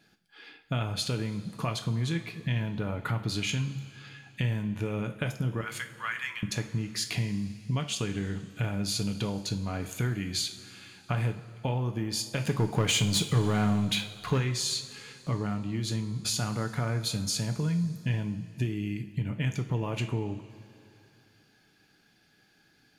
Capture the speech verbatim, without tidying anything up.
uh, studying classical music and uh, composition. And the ethnographic writing and techniques came much later as an adult in my thirties. I had all of these ethical questions around place, around using sound archives and sampling, and the, you know, anthropological